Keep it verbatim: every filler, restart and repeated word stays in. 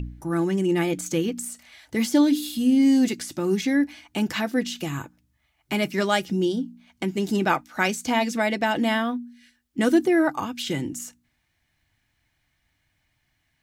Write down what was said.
growing in the United States, there's still a huge exposure and coverage gap. And if you're like me and thinking about price tags right about now, know that there are options.